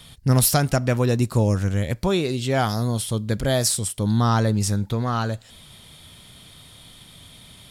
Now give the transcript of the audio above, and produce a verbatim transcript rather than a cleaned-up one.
nonostante abbia voglia di correre, e poi dice ah no, sto depresso, sto male, mi sento male.